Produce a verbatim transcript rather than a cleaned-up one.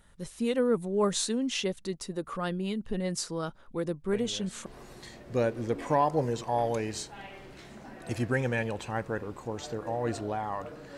The theater of war soon shifted to the Crimean Peninsula, where the British and French... But the problem is always, if you bring a manual typewriter, of course, they're always loud.